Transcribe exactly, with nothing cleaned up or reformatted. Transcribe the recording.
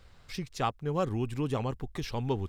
মানসিক চাপ নেওয়া রোজ রোজ আমার পক্ষে সম্ভব হচ্ছে না।